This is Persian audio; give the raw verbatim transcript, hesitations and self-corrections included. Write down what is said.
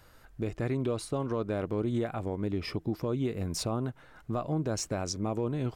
بهترین داستان را درباره عوامل شکوفایی انسان و آن دسته از موانع